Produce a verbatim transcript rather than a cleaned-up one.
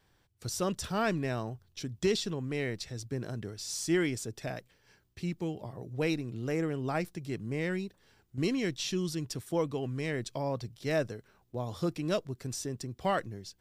For some time now, traditional marriage has been under a serious attack. People are waiting later in life to get married. Many are choosing to forego marriage altogether while hooking up with consenting partners.